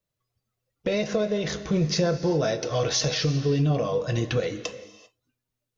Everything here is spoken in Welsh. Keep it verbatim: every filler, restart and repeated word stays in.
Beth oedd eich pwyntiau bwled o'r sesiwn flaenorol yn ei dweud?